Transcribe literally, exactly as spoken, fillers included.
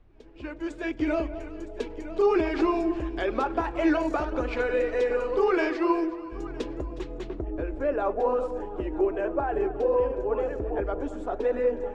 J'ai vu ces kilos tous les jours. Elle m'a pas élomba quand je l'ai hello tous les jours. Elle fait la grosse qui connaît pas les pauvres. Elle m'a vu sur sa télé.